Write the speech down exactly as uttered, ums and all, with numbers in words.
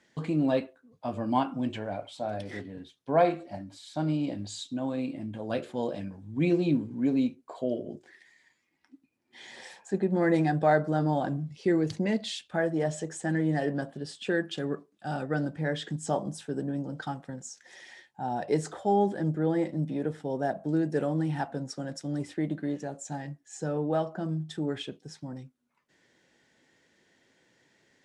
looking like a Vermont winter outside. It is bright and sunny and snowy and delightful and really, really cold. So good morning, I'm Barb Lemmel. I'm here with Mitch, part of the Essex Center United Methodist Church. I uh, run the parish consultants for the New England Conference. Uh, it's cold and brilliant and beautiful, that blue that only happens when it's only three degrees outside. So welcome to worship this morning.